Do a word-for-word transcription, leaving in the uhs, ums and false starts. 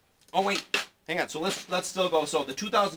Oh wait, hang on. So let's let's still go. So the two thousand